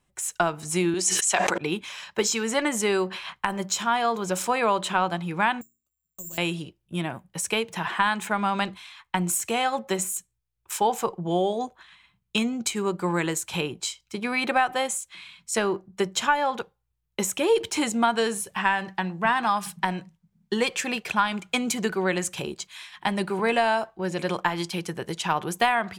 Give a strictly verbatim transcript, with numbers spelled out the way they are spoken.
of zoos separately, but she was in a zoo and the child was a four-year-old child and he ran away. He, you know, escaped her hand for a moment and scaled this four-foot wall into a gorilla's cage. Did you read about this? So the child escaped his mother's hand and ran off and literally climbed into the gorilla's cage. And the gorilla was a little agitated that the child was there, and